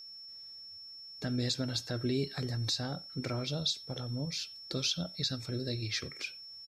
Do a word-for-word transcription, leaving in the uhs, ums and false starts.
També es van establir a Llançà, Roses, Palamós, Tossa i Sant Feliu de Guíxols.